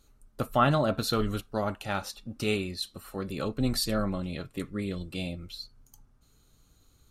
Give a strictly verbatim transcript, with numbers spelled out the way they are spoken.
The final episode was broadcast days before the opening ceremony of the real games.